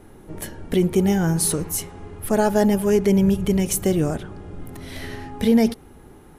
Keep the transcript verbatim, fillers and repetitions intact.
Prin tine însuți, fără a avea nevoie de nimic din exterior. Prin